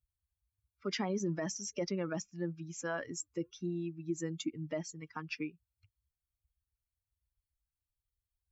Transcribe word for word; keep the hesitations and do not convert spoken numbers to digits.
For Chinese investors, getting a resident visa is the key reason to invest in the country.